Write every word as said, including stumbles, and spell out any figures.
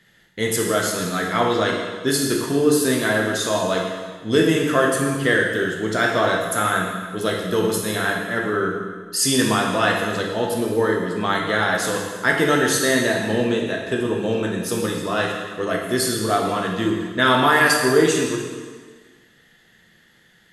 into wrestling. Like, I was like, this is the coolest thing I ever saw. Like, living cartoon characters, which I thought at the time was like the dopest thing I've ever seen in my life. And it was like Ultimate Warrior was my guy. So I can understand that moment, that pivotal moment in somebody's life where like, this is what I want to do. Now, my aspirations were